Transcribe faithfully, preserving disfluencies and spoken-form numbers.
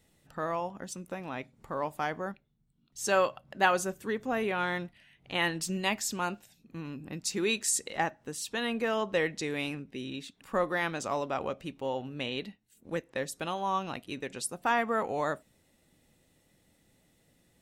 pearl or something, like pearl fiber. So that was a three-ply yarn. And next month, in two weeks, at the Spinning Guild, they're doing the program is all about what people made with their spin along, like either just the fiber or